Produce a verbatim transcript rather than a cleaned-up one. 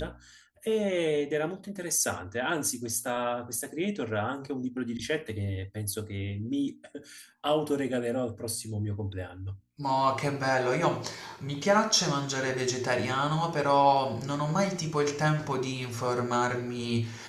ed era molto interessante. Anzi, questa, questa creator ha anche un libro di ricette che penso che mi autoregalerò al prossimo mio compleanno. Ma che bello, io mi piace mangiare vegetariano, però non ho mai tipo il tempo di informarmi